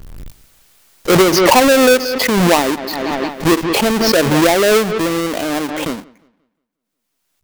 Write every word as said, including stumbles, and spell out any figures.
It is colorless to white with tints of yellow, green, and pink.